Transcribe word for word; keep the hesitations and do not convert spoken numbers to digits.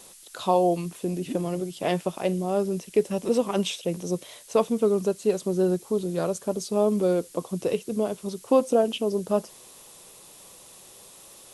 kaum, finde ich, wenn man wirklich einfach einmal so ein Ticket hat. Das ist auch anstrengend. Also es war auf jeden Fall grundsätzlich erstmal sehr, sehr cool, so eine Jahreskarte zu haben, weil man konnte echt immer einfach so kurz reinschauen, so ein paar